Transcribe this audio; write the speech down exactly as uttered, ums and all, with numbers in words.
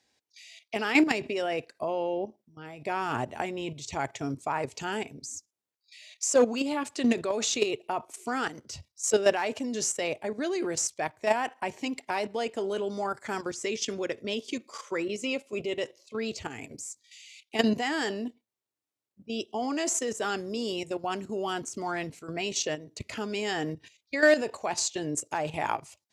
And I might be like, "Oh my god, I need to talk to him five times." So we have to negotiate up front so that I can just say, "I really respect that. I think I'd like a little more conversation. Would it make you crazy if we did it three times?" And then the onus is on me, the one who wants more information, to come in. Here are the questions I have.